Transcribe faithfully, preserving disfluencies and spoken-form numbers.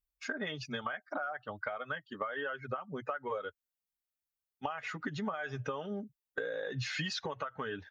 diferente. Neymar é craque, é um cara, né, que vai ajudar muito agora. Machuca demais, então é difícil contar com ele.